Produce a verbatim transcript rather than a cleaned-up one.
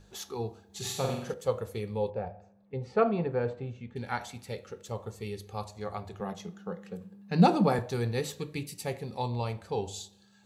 school to study cryptography in more depth. In some universities, you can actually take cryptography as part of your undergraduate curriculum. Another way of doing this would be to take an online course.